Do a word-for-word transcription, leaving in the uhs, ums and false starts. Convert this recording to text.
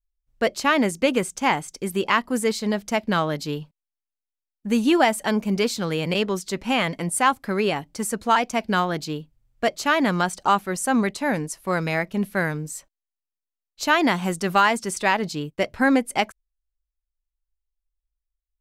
But China's biggest test is the acquisition of technology. The U S unconditionally enables Japan and South Korea to supply technology, but China must offer some returns for American firms. China has devised a strategy that permits ex-